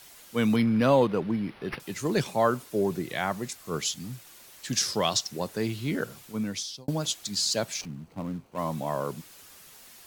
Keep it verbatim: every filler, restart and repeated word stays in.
when we know that we, it, it's really hard for the average person to trust what they hear when there's so much deception coming from our